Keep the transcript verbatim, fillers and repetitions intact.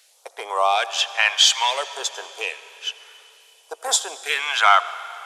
rods and smaller piston pins. The piston pins are